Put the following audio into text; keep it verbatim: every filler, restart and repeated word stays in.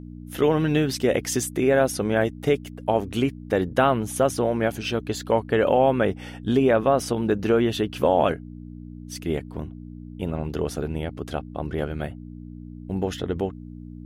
Från och med nu ska jag existera som jag är täckt av glitter, dansa som jag försöker skaka det av mig, leva som det dröjer sig kvar, skrek hon innan hon dråsade ner på trappan bredvid mig. Hon borstade bort